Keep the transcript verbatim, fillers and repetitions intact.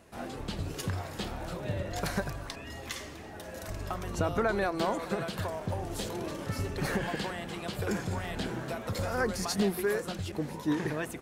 C'est un peu la merde, non? Ah, qu'est-ce que tu nous fais? C'est compliqué. Ouais,